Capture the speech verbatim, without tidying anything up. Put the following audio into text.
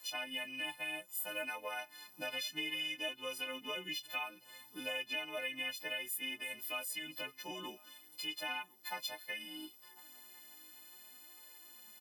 شایم نه سلنوه دغه شمېرې د دوه زره دوه ویشت کال له جنورۍ میاشتې راهیسې د انفلاسیون تر ټولو ټیټه کچه ښیي.